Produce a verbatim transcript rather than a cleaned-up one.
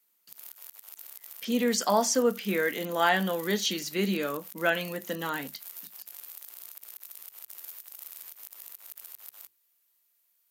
Peters also appeared in Lionel Richie's video, Running with the Night.